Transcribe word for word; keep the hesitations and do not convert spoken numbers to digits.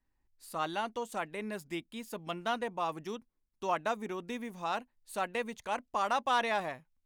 ਸਾਲਾਂ ਤੋਂ ਸਾਡੇ ਨਜ਼ਦੀਕੀ ਸਬੰਧਾਂ ਦੇ ਬਾਵਜੂਦ ਤੁਹਾਡਾ ਵਿਰੋਧੀ ਵਿਵਹਾਰ ਸਾਡੇ ਵਿਚਕਾਰ ਪਾੜਾ ਪਾ ਰਿਹਾ ਹੈ।